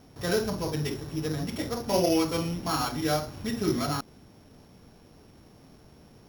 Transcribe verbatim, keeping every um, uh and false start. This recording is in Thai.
แกเลิกทำตัวเป็นเด็กสักทีได้ไหมที่แกก็โตจนป่าเดียไม่ถึงแล้วนะ